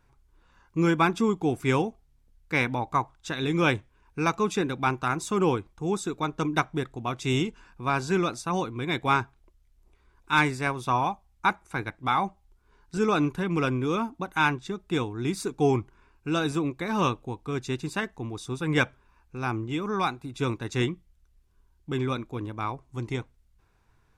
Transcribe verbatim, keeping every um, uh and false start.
Người bán chui cổ phiếu, kẻ bỏ cọc chạy lấy người là câu chuyện được bàn tán sôi nổi, thu hút sự quan tâm đặc biệt của báo chí và dư luận xã hội mấy ngày qua. Ai gieo gió, ắt phải gặt bão. Dư luận thêm một lần nữa bất an trước kiểu lý sự cùn, lợi dụng kẽ hở của cơ chế chính sách của một số doanh nghiệp, làm nhiễu loạn thị trường tài chính. Bình luận của nhà báo Vân Thiêng.